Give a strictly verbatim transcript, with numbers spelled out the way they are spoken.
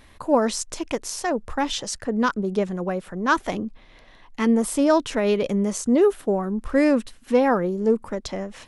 Of course, tickets so precious could not be given away for nothing, and the seal trade in this new form proved very lucrative.